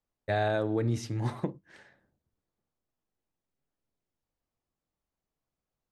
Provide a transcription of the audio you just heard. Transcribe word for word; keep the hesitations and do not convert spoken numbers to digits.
Ya, buenísimo.